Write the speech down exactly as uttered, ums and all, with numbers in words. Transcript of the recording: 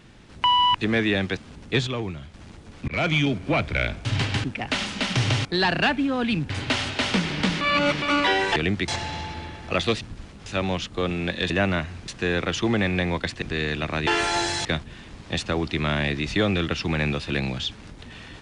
Y media empezó. És la una. Ràdio quatre. La radio olímpica. Olímpica. A las doce empezamos con Estellana, este resumen en lengua castellana de la radio. Esta última edición del resumen en doce lenguas.